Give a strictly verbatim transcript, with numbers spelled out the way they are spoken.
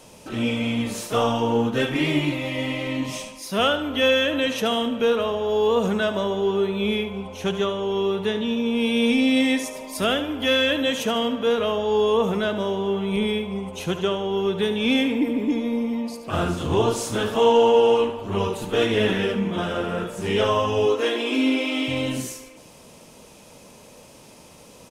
ایستاده بیش سنگ نشان به راه نمایی چو جاده نیست، سنگ نشان به راه نمایی چو جاده نیست. از حسن خلق رتبه همت زیاده نیست.